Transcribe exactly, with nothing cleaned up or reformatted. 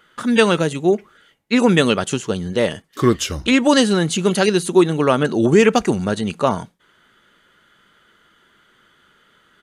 한 병을 가지고 일곱 명을 맞출 수가 있는데 그렇죠. 일본에서는 지금 자기들 쓰고 있는 걸로 하면 오 회를 밖에 못 맞으니까